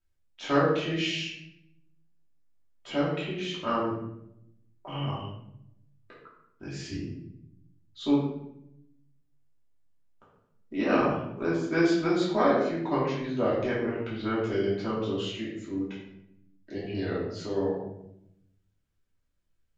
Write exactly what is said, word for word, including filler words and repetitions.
Turkish, Turkish, and ah, let's see. So yeah, there's there's there's quite a few countries that get represented in terms of street food in here. So